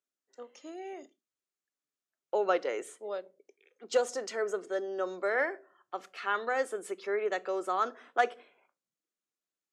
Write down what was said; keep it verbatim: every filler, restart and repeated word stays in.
Okay. Oh my days. What? Just in terms of the number of cameras and security that goes on. Like,